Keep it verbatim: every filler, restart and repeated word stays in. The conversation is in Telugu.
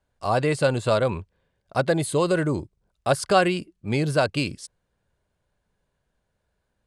ఆదేశానుసారం అతని సోదరుడు అస్కారీ మీర్జాకి.